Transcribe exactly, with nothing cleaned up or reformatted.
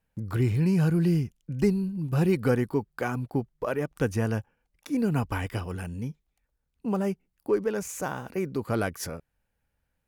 गृहिणीहरूले दिनभरि गरेको कामको पर्याप्त ज्याला किन नपाएका होलान् नि? मलाई कोही बेला साह्रै दुःख लाग्छ।